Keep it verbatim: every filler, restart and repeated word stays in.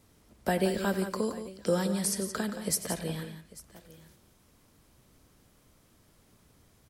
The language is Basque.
Paregabeko dohaina zeukan eztarrian.